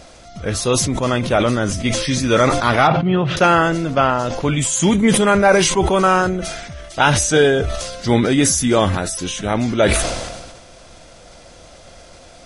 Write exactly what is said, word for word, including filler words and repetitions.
احساس میکنن که الان از یک چیزی دارن عقب میفتن و کلی سود میتونن درش بکنن. بحث جمعه سیاه هستش، همون بلک